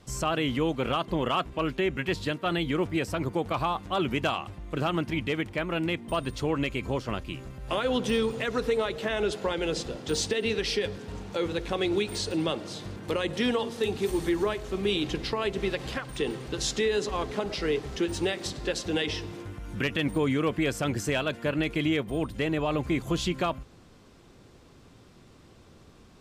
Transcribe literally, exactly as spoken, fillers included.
सारे योग रातों रात पलटे। ब्रिटिश जनता ने यूरोपीय संघ को कहा अलविदा। प्रधानमंत्री डेविड कैमरन ने पद छोड़ने की घोषणा की। I will do everything I can as Prime Minister to steady the ship over the coming weeks and months. But I do not think it would be right for me to try to be the captain that steers our country to its next destination. Britain को यूरोपीय संघ से अलग करने के लिए vote देने वालों की खुशी का